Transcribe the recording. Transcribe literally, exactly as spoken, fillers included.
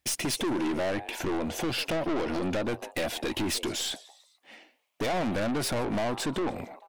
historieverk från första århundradet efter Kristus. Det användes av Mao Zedong